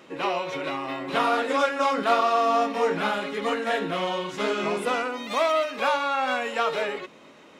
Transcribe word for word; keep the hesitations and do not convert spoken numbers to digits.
L'ange-là, la gueule, la moulin qui moulait l'ange, l'ange moulin, y avait